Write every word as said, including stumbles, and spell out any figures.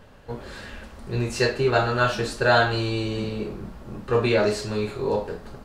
Inicijativa na našoj strani, probijali smo ih opet.